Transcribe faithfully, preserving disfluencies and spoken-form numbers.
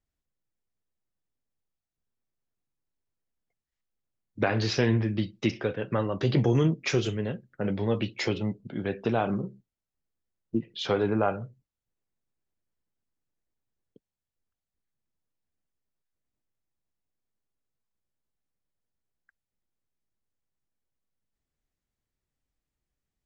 Bence senin de bir dikkat etmen lazım. Peki bunun çözümü ne? Hani buna bir çözüm ürettiler mi? Bir söylediler mi?